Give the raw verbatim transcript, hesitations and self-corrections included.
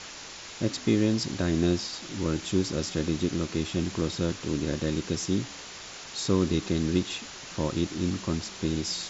Experienced diners will choose a strategic location closer to their delicacy so they can reach for it in conspace.